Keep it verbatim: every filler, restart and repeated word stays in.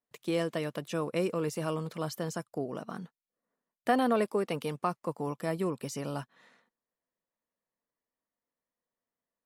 kieltä, jota Joe ei olisi halunnut lastensa kuulevan. Tänään oli kuitenkin pakko kulkea julkisilla.